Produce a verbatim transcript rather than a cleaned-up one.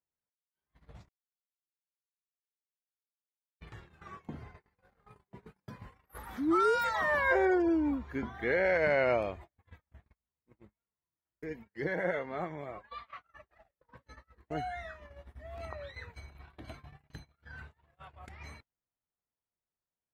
Good girl. Good girl, mama.